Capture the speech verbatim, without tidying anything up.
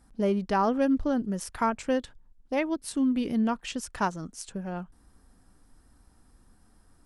Lady Dalrymple and Miss Carteret, they would soon be innoxious cousins to her.